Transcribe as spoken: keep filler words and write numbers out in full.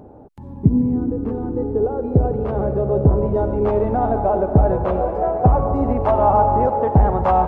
चला गई